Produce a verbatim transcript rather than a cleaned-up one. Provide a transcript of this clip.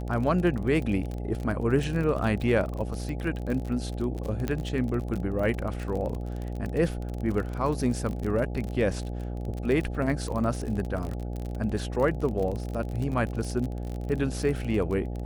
I wondered vaguely if my original idea of a secret entrance to a hidden chamber could be right after all, and if we were housing some erratic guest who played pranks on us in the dark and destroyed the walls that he might listen hidden safely away